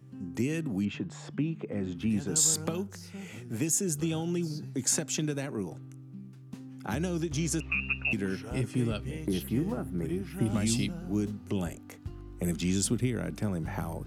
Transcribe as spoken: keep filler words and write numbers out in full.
did, we should speak as Jesus spoke. This is the only exception to that rule. I know that Jesus, Peter, if you love me, if you love me, feed my sheep, would blank. And if Jesus would hear, I'd tell him how